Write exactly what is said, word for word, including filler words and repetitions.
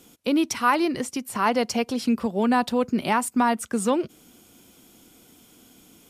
In Italien ist die Zahl der täglichen Corona-Toten erstmals gesunken.